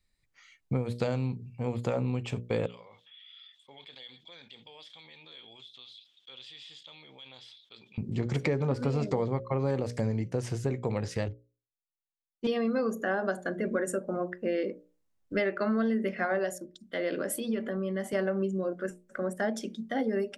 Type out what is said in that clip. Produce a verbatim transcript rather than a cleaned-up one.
Me gustaban, me gustaban mucho, pero como que también con el tiempo vas cambiando de gustos. Pero sí, sí están muy buenas. Pues, yo creo que una de las cosas que Sí, más me acuerdo de las canelitas es el comercial. sí, a mí me gustaba bastante por eso como que ver cómo les dejaba la azuquita y algo así. Yo también hacía lo mismo, pues como estaba chiquita, yo de